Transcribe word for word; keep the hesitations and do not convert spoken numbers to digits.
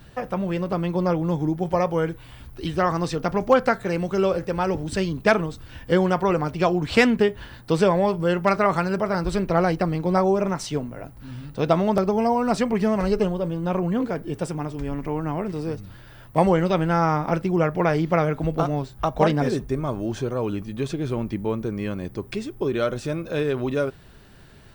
Estamos viendo también con algunos grupos para poder ir trabajando ciertas propuestas. Creemos que lo, el tema de los buses internos es una problemática urgente. Entonces vamos a ver para trabajar en el departamento central ahí también con la gobernación, ¿verdad? Uh-huh. Entonces estamos en contacto con la gobernación porque ya tenemos también una reunión que esta semana subió nuestro gobernador. Entonces uh-huh. vamos a vernos también a articular por ahí para ver cómo podemos a, coordinar eso. Aparte del tema buses, Raúl, yo sé que sos un tipo entendido en esto. ¿Qué se podría? Recién eh, Bulla